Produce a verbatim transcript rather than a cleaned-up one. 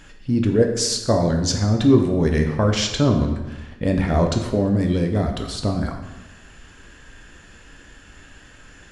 He directs scholars how to avoid a harsh tone and how to form a legato style.